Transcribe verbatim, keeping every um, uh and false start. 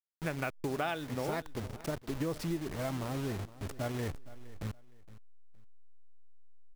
natural, ¿no? Exacto, exacto. Yo sí era más de estarle